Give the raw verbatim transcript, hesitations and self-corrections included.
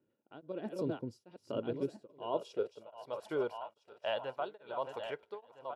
Bare et sånt konsept som jeg har lyst til å avslutte med, som jeg tror eh, det er veldig relevant for krypto.